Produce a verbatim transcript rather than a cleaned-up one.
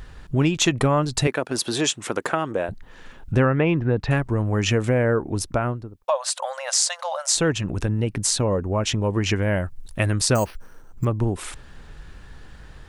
When each had gone to take up his position for the combat, there remained in the taproom where Javert was bound to the post only a single insurgent with a naked sword watching over Javert, and himself, Mabeuf.